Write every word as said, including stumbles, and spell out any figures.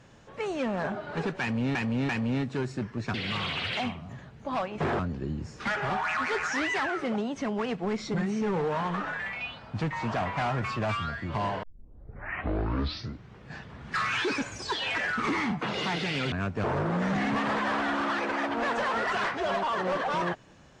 病了。而且摆明摆明摆明就是不想骂。哎，不好意思。知道你的意思。啊？你就只讲或者你一成，我也不会生气。没有啊。你就只讲，我看他会气到什么地步。好。是。他现在有想要掉。